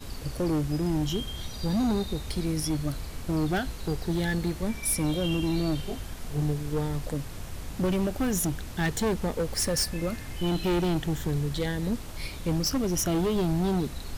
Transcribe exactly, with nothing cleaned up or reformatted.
okukola obulungi wamu n'okukkirizibwa oba okuyambibwa singa omulimu ogwo gumuggwaako. Buli mukozi ateekwa okusasulwa empeera entuufu emugyamu emusobozesa ye yennyini